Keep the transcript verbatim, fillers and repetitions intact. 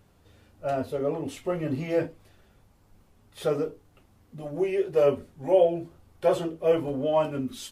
Uh, so I've got a little spring in here so that the wheel, the roll doesn't overwind and